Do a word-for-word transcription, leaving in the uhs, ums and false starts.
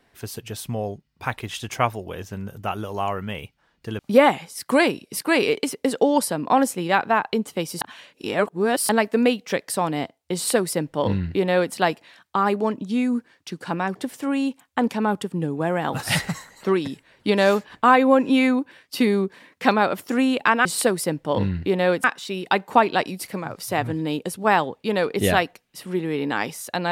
for such a small package to travel with, and that little R M E. Deliver- yeah, it's great. It's great. It's it's awesome. Honestly, that, that interface is yeah, worse. And like the matrix on it is so simple. Mm. You know, it's like, I want you to come out of three and come out of nowhere else. Three. You know, I want you to come out of three, and it's so simple. Mm. You know, it's actually, I'd quite like you to come out of seven mm. and eight as well. You know, it's yeah. like, it's really, really nice. And I